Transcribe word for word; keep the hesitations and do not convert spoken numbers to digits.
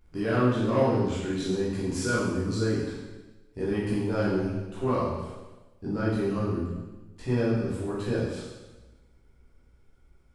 The average in all industries in eighteen seventy was eight. In eighteen ninety, twelve. In nineteen hundred, ten and four-tenths.